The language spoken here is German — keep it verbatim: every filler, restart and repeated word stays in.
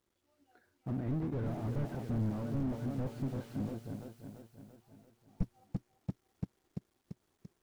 Am Ende ihrer Arbeit hat man Mauro noch ein Wort zum Besten gesagt.